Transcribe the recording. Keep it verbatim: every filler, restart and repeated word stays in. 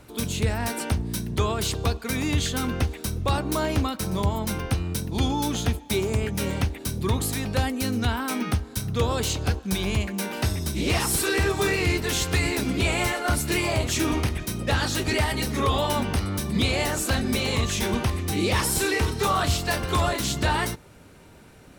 Стучать дождь по крышам под моим окном, лужи в пене, вдруг свидание нам дождь отменит. Если выйдешь ты мне навстречу, даже грянет гром, не замечу. Если в дождь такой ждать